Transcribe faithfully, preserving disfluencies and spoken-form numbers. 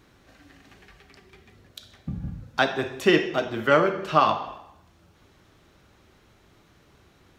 At the tip, at the very top,